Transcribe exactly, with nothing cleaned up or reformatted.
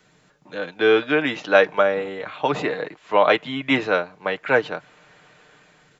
The, the girl is like my how say ah from I_T_E days ah, my crush ah.